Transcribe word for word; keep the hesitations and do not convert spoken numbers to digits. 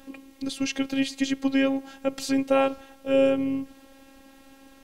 nas suas características e podê-lo apresentar um,